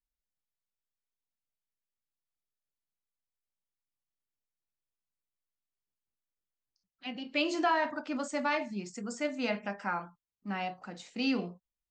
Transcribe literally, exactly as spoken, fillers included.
É, depende da época que você vai vir. Se você vier para cá na época de frio,